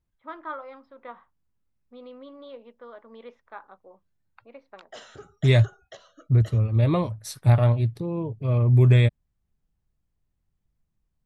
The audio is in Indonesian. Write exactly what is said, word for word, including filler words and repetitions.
Cuman kalau yang sudah mini-mini gitu, aduh miris Kak aku. Miris banget. Iya, betul. Memang sekarang itu uh, budaya